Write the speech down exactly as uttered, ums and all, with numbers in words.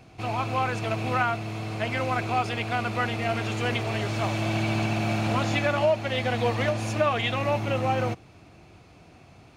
The hot water is going to pour out, and you don't want to cause any kind of burning damages to anyone or yourself. Once you're going to open it, you're going to go real slow. You don't open it right away.